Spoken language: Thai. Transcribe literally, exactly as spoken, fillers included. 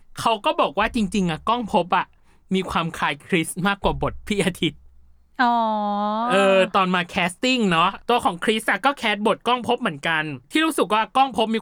เขาก็บอกว่าจริงๆอ่ะก้องภพอ่ะมีความคล้ายคริสมากกว่าบทพี่อาทิตย์อ๋อเออตอนมาแคสติ้งเนาะตัวของคริสก็แคสบทก้องภพเหมือนกันที่รู้สึกว่าก้องภพมี